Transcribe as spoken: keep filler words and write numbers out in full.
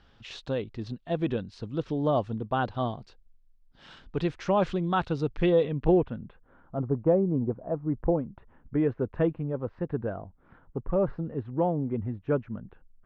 Each state is an evidence of little love and a bad heart. But if trifling matters appear important, and the gaining of every point be as the taking of a citadel, the person is wrong in his judgment,